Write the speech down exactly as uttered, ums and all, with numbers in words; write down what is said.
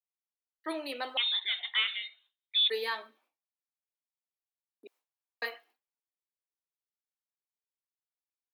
พรุ่งนี้มันวันหรือยัง